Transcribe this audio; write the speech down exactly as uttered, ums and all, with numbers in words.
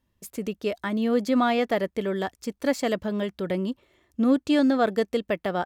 സ്ഥിതിക്ക് അനുയോജ്യമായ തരത്തിലുള്ള ചിത്രശലഭങ്ങൾ തുടങ്ങി നൂറ്റിയൊന്ന് വർഗ്ഗത്തിൽ പെട്ടവ